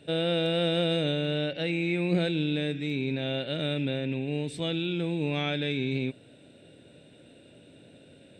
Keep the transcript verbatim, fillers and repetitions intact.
أيها الذين آمنوا صلوا عليه